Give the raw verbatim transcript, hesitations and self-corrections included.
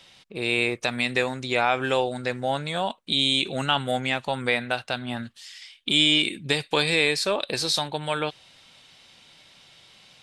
eh, también de un diablo, un demonio y una momia con vendas también. Y después de eso, esos son como los